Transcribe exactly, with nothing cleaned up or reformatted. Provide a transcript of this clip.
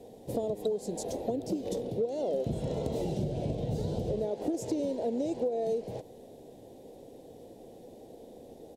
Final Four since twenty twelve. And now Christine Anigwe